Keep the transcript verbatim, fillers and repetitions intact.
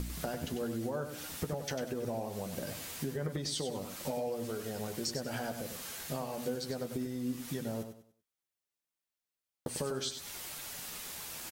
back to where you were, but don't try to do it all in one day. You're going to be sore all over again. Like, it's going to happen. Um, there's going to be, you know, the first